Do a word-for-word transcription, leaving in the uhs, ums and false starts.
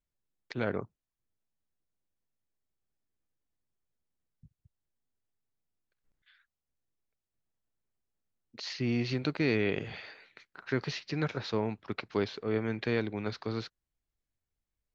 claro. Sí, siento que creo que sí tienes razón, porque pues obviamente hay algunas cosas.